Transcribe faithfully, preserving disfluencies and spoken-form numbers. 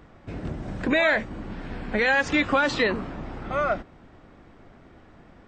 Come here. I gotta ask you a question. Huh?